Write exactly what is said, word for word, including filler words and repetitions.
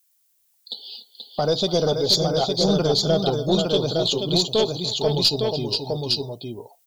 Parece que representa un retrato busto de Jesucristo como su motivo.